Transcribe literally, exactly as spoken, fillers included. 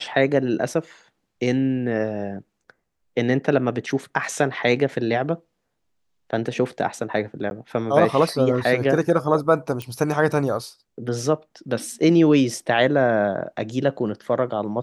حاجة للأسف إن إن أنت لما بتشوف أحسن حاجة في اللعبة، فأنت شفت أحسن حاجة في اللعبة، فما اه بقاش خلاص، في مش- كده حاجة. كده خلاص بقى، انت مش مستني حاجة تانية اصلا. بالظبط. بس anyways تعالى أجيلك ونتفرج على الماتش.